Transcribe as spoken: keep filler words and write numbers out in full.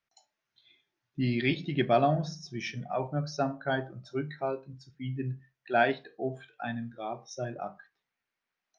Die richtige Balance zwischen Aufmerksamkeit und Zurückhaltung zu finden, gleicht oft einem Drahtseilakt.